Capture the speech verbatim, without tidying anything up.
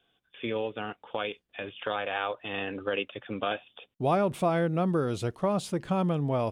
fuels aren't quite as dried out and ready to combust. Wildfire numbers across the Commonwealth